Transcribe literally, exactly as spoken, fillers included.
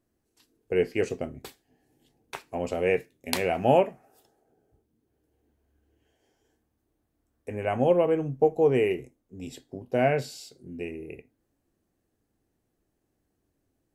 Precioso también. Vamos a ver en el amor. En el amor va a haber un poco de disputas, de